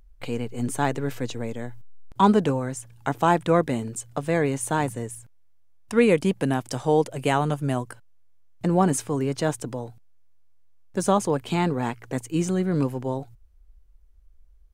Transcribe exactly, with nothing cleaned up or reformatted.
located inside the refrigerator. On the doors are five door bins of various sizes. Three are deep enough to hold a gallon of milk, and one is fully adjustable. There's also a can rack that's easily removable